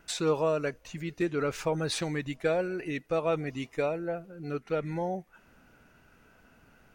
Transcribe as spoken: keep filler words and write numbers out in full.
sera l'activité de la formation médicale et paramédicale, notamment